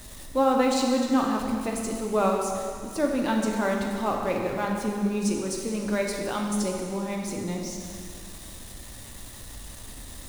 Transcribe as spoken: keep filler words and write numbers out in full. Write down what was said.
while though she would not have confessed it for worlds, the throbbing undercurrent of heartbreak that ran through her music was filling Grace with unmistakable homesickness.